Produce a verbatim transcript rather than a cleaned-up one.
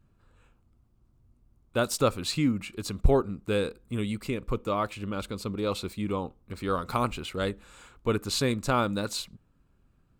That stuff is huge. It's important that, you know, you can't put the oxygen mask on somebody else if you don't, if you're unconscious, right? But at the same time, that's